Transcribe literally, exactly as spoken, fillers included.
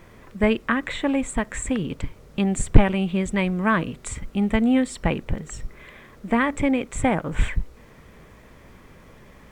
they actually succeed in spelling his name right in the newspapers. That in itself